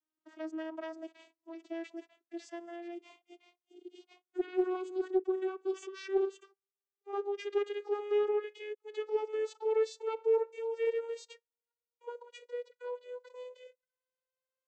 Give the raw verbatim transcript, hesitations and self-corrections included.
с разнообразными мультяшными персонажами. Разных непонятных существ. Могу читать рекламные ролики, где главная скорость, напор и уверенность. Могу читать аудиокниги.